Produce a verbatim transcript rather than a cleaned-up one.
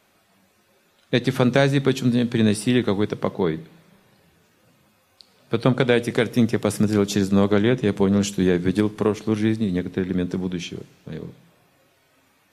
Эти фантазии почему-то мне приносили какой-то покой. Потом, когда эти картинки я посмотрел через много лет, я понял, что я видел прошлую жизнь и некоторые элементы будущего моего.